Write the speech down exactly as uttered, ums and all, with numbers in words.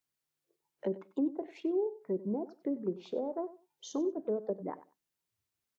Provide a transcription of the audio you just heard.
It ynterview wurdt net publisearre sûnder dat er de